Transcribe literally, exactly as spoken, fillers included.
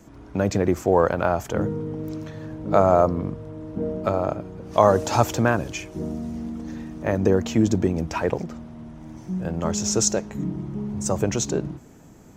nineteen eighty-four and after, um, uh, are tough to manage. And they're accused of being entitled and narcissistic and self-interested.